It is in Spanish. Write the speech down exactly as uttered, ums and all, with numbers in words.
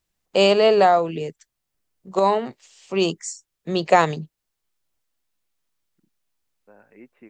L. Lauliet, Gon Freaks, Mikami. Ahí, chico.